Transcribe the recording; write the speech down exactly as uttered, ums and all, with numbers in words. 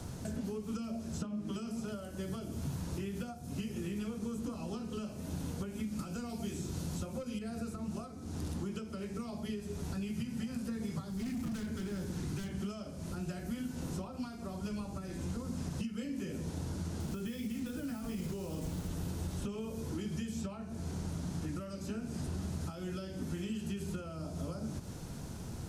To go to the some clerk's uh, table. He, the, he, he never goes to our clerk, but in other office. Suppose he has uh, some work with the collector office, and if he feels that if I meet to that, that clerk and that will solve my problem of my institute, he went there. So they, he doesn't have an ego. So with this short introduction, I would like to finish this uh, one.